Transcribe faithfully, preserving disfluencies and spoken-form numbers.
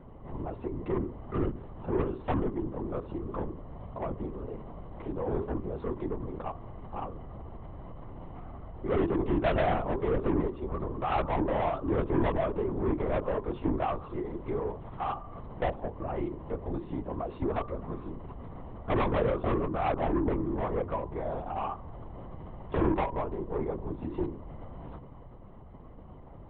Así que 삼월 삼일运动的成功，我哋我哋其實我身邊嘅手機都唔夠啊！如果你仲記得咧，我幾個星期前我同大家講過，呢個中國內地會嘅一個嘅宣教士叫啊博學禮嘅故事同埋蕭克嘅故事。咁啊，我又想同大家講另外一個嘅啊中國內地會嘅故事先。